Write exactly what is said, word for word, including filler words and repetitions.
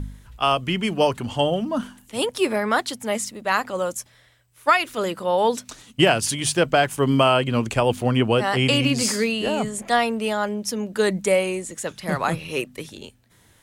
Uh, Bibi, welcome home. Thank you very much. It's nice to be back, although it's frightfully cold. Yeah, so you step back from, uh, you know, the California, what, uh, eighties? eighty degrees, yeah. ninety on some good days, except terrible. I hate the heat.